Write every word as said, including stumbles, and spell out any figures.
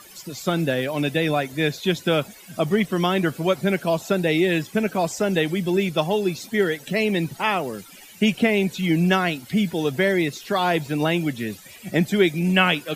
Sunday on a day like this. Just a, a brief reminder for what Pentecost Sunday is. Pentecost Sunday, we believe the Holy Spirit came in power. He came to unite people of various tribes and languages and to ignite a